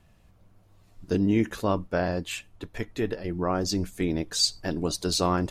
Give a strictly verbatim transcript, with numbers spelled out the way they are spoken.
The new club badge depicted a rising phoenix and was designed